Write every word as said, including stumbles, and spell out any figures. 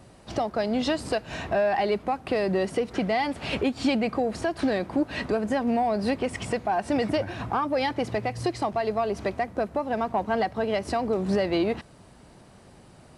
qui t'ont connu juste euh, à l'époque de Safety Dance et qui découvrent ça tout d'un coup, doivent dire, mon Dieu, qu'est-ce qui s'est passé? Mais tu sais, en voyant tes spectacles, ceux qui ne sont pas allés voir les spectacles ne peuvent pas vraiment comprendre la progression que vous avez eue.